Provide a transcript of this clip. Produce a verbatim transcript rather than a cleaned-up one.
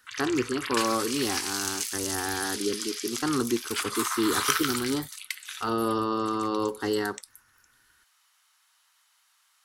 kan biasanya kalau ini ya uh, kayak dia di sini kan lebih ke posisi apa sih namanya uh, kayak